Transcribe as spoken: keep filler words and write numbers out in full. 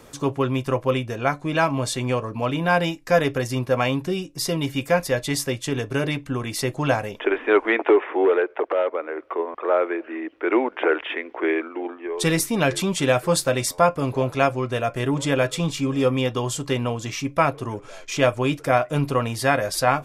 Scopul mitropolit de L'Aquila, Monsignorul Molinari, care prezintă mai întâi semnificația acestei celebrări pluriseculare. Celestino V fu eletto papa nel conclave di Perugia il cinque luglio. Celestin al cincilea a fost ales papă în conclavul de la Perugia la cinci iulie o mie două sute nouăzeci și patru și a voit ca întronizarea sa